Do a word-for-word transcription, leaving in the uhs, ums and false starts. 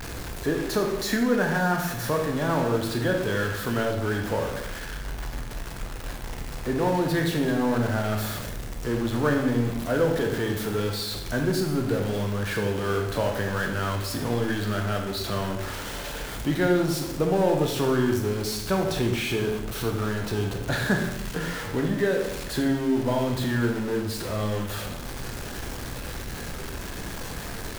It took two and a half fucking hours to get there from Asbury Park. It normally takes me an hour and a half. It was raining. I don't get paid for this. And this is the devil on my shoulder talking right now. It's the only reason I have this tone. Because the moral of the story is this: don't take shit for granted. When you get to volunteer in the midst of